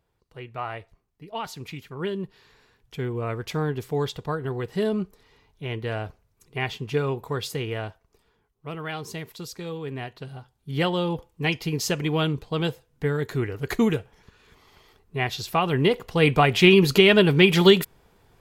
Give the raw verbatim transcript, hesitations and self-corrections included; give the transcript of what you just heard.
played by the awesome Cheech Marin, to uh, return to force to partner with him. And uh, Nash and Joe, of course, they uh, run around San Francisco in that uh, yellow nineteen seventy-one Plymouth Barracuda, the Cuda. Nash's father, Nick, played by James Gammon of Major League.